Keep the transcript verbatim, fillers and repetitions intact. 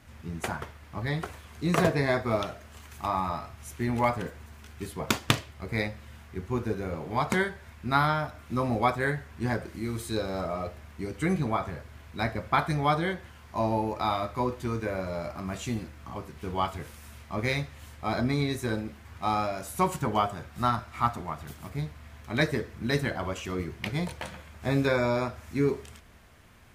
inside. Okay, inside they have a uh, spring water. This one. Okay, you put the, the water, not normal water. You have to use uh, your drinking water, like a bottled water, or uh, go to the uh, machine out the water. Okay, uh, I mean it's a uh, soft water, not hot water. Okay, uh, later later I will show you. Okay, and uh, you